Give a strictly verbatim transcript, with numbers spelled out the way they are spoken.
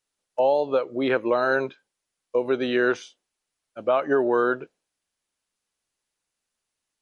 all that we have learned over the years about your word,